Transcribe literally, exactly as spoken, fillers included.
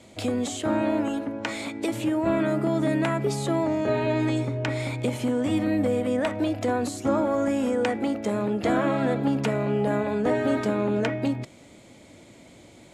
Can show me. If you wanna go, then I'll be so lonely. If you're leaving, baby, let me down slowly. Let me down, down, let me down, down, let me down, let me down.